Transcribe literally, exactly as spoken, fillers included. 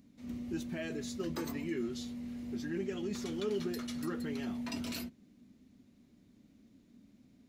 this pad is still good to use, because you're going to get at least a little bit dripping out.